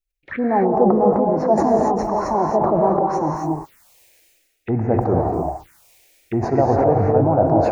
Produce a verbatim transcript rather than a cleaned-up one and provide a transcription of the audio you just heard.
Climat ont augmenté de soixante-quinze pour cent à quatre-vingts pour cent. Exactement. Et cela reflète vraiment la tension